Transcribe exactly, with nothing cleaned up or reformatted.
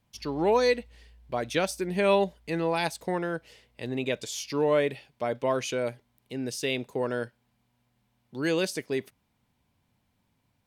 destroyed by Justin Hill in the last corner, and then he got destroyed by Barcia in the same corner. Realistically,